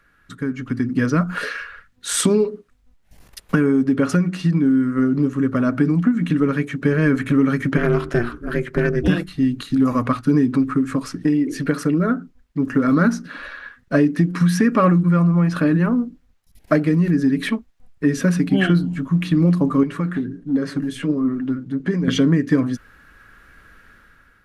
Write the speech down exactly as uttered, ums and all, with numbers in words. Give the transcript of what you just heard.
en tout cas du côté de Gaza, sont euh, des personnes qui ne, ne voulaient pas la paix non plus, vu qu'ils veulent récupérer, vu qu'ils veulent récupérer leurs terres, récupérer des terres qui, qui leur appartenaient. Donc, euh, force... Et ces personnes-là, donc le Hamas, a été poussé par le gouvernement israélien à gagner les élections. Et ça, c'est quelque chose, du coup, qui montre encore une fois que la solution euh, de, de paix n'a jamais été envisagée.